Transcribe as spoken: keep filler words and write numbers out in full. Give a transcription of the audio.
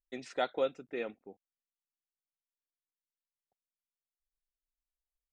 Tem de ficar quanto tempo?